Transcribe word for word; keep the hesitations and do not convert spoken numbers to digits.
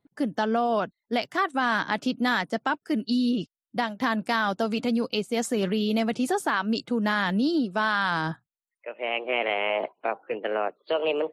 ขึ้นตลอดและคาดว่าอาทิตย์หน้าจะปรับขึ้นอีกดังทานกล่าวต่อวิทยุเอเชียเสรีในวันที่ยี่สิบสามมิถุนายนนี้ว่าก็แพงแท้แหละปรับขึ้นตลอดช่วงนี้มัน